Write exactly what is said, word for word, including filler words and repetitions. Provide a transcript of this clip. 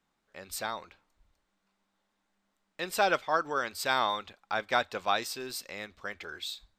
and sound. Inside of hardware and sound, I've got devices and printers.